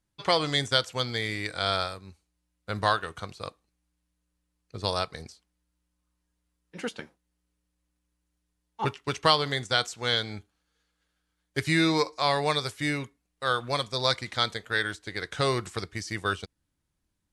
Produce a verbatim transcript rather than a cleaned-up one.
Probably means that's when the um, embargo comes up. That's all that means. Interesting. Huh. Which which probably means that's when, if you are one of the few or one of the lucky content creators to get a code for the P C version,